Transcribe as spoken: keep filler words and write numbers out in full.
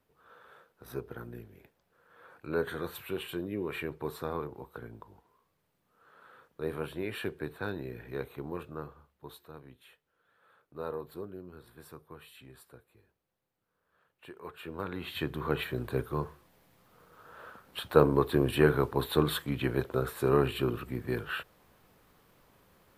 zebranymi, lecz rozprzestrzeniło się po całym okręgu. Najważniejsze pytanie, jakie można postawić narodzonym z wysokości, jest takie: czy otrzymaliście Ducha Świętego? Czytam o tym w Dziejach Apostolskich, dziewiętnasty rozdział, drugi wiersz.